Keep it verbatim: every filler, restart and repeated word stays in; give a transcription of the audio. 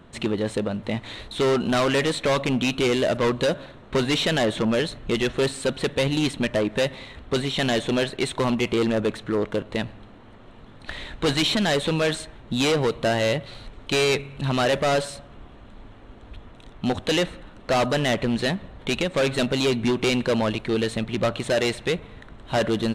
की वजह से बनते हैं। So now let us talk in detail about the position isomers. ये जो फर्स्ट सबसे पहली इसमें टाइप है पोजीशन आइसोमर्स, इसको हम डिटेल में अब एक्सप्लोर करते हैं। पोजीशन आइसोमर्स ये होता है कि हमारे पास मुख्तलिफ कार्बन एटम्स हैं, ठीक है। फॉर एग्जांपल ये एक ब्यूटेन का मॉलिक्यूल है सिंपली, बाकी सारे इस पे हाइड्रोजन